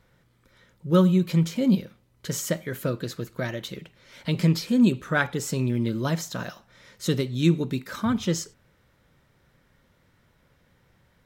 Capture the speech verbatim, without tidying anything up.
Will you continue to set your focus with gratitude and continue practicing your new lifestyle so that you will be conscious